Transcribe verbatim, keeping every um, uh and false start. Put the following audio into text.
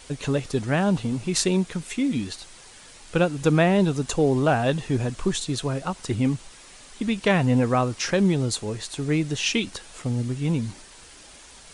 had collected round him, he seemed confused, but at the demand of the tall lad who had pushed his way up to him, he began in a rather tremulous voice to read the sheet from the beginning.